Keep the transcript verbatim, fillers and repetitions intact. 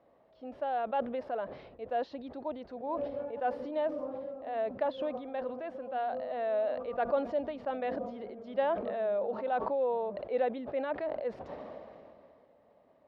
Kintza bat bezala, eta segituko ditugu, eta zinez eh, kaso egin behar dute, zenta, eh, eta kontziente izan behar dira, horrelako eh, erabilpenak ez